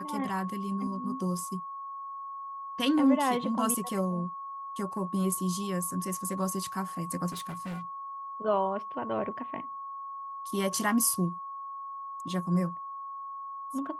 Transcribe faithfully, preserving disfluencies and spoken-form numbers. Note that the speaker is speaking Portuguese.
quebrada ali no, no Uhum. doce. Tem É um, que, verdade, um doce combina que bem. eu, que eu comi esses dias, não sei se você gosta de café. Você gosta de café? Gosto, adoro café. Que é tiramisu. Já comeu? Nunca